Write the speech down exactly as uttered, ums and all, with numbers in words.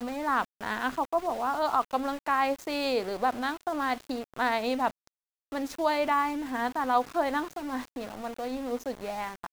ไม่หลับนะเขาก็บอกว่าเออออกกำลังกายสิหรือแบบนั่งสมาธิไหมแบบมันช่วยได้นะแต่เราเคยนั่งสมาธิแล้วมันก็ยิ่งรู้สึกแย่ค่ะ